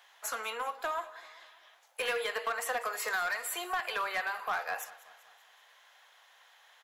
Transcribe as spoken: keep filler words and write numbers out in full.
Un minuto y luego ya te pones el acondicionador encima y luego ya lo enjuagas.